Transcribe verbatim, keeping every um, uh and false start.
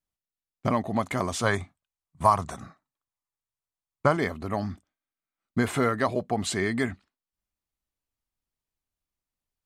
där de kom att kalla sig Varden. Där levde de, med föga hopp om seger.